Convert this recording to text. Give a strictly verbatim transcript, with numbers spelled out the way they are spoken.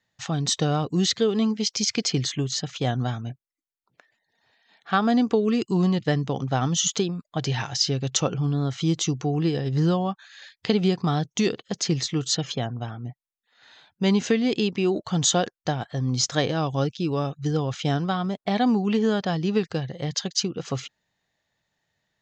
for en større udskrivning, hvis de skal tilslutte sig fjernvarme. Har man en bolig uden et vandbårent varmesystem, og det har ca. tolv fireogtyve boliger i Hvidovre, kan det virke meget dyrt at tilslutte sig fjernvarme. Men ifølge E B O Consult, der administrerer og rådgiver Hvidovre Fjernvarme, er der muligheder, der alligevel gør det attraktivt at få